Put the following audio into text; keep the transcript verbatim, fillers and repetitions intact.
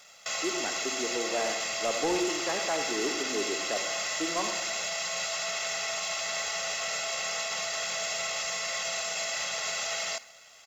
Tiếng mặt Đức Giê-hô-va và bôi trên cái tai hữu của người được sạch. Tiếng ngón